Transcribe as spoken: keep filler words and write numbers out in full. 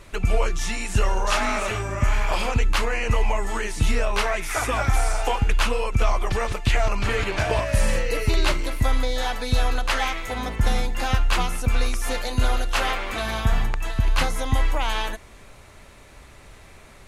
The boy G's around. A hundred grand on my wrist, yeah, life sucks. Fuck the club, dog, I'd rather count a million bucks. If you're looking for me, I'll be on the block with my thing cocked, possibly sitting on a track now. Because I'm a rider.